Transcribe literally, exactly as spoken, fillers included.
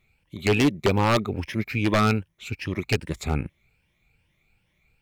ییٚلہِ دٮ۪ماغ وٕچھنہٕ چھُ یِوان سُہ چھُ رُکِتھ گژھان